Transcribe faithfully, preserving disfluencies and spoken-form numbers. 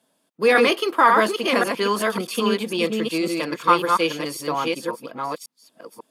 We are making progress because bills continue to be introduced and the conversation is still on people's lips.